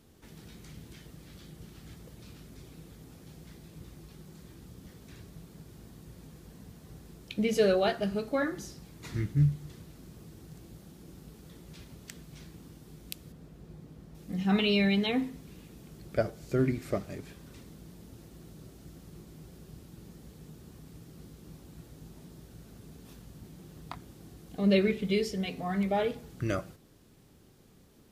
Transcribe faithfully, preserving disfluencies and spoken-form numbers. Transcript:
These are the what? The hookworms? Mm-hmm. And how many are in there? About thirty-five. Oh, and they reproduce and make more on your body? No.